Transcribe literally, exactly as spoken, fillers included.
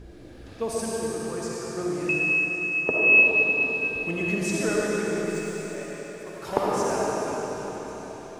They'll simply replace it with brilliant. When you consider everything